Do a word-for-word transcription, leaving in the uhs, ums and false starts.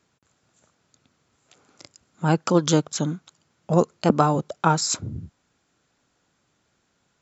майкл джексон all about us